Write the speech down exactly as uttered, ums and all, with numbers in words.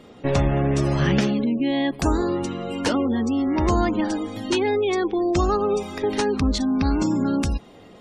画一缕月光，勾勒你模样，念念不忘，看看红尘茫茫。